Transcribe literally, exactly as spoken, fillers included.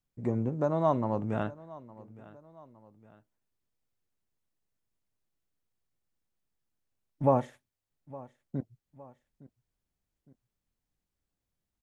gömdün? Ben onu anlamadım yani. Var. Hı.